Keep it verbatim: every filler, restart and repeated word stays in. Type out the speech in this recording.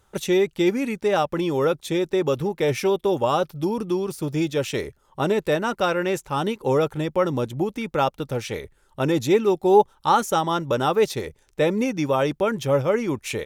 છે કેવી રીતે આપણી ઓળખ છે તે બધું કહેશો તો વાત દૂર દૂર સુધી જશે અને તેના કારણે સ્થાનિક ઓળખને પણ મજબૂતી પ્રાપ્ત થશે અને જે લોકો આ સામાન બનાવે છે તેમની દિવાળી પણ ઝળહળી ઉઠશે.